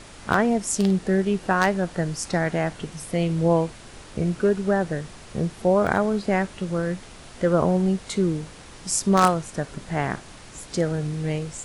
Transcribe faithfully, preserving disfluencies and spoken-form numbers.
I have seen thirty-five of them start after the same wolf in good weather, and four hours afterward there were only two, the smallest of the pack, still in the race.